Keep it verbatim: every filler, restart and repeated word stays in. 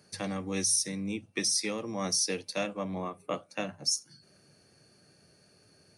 تنوع سنی بسیار موثرتر و موفقتر هستند.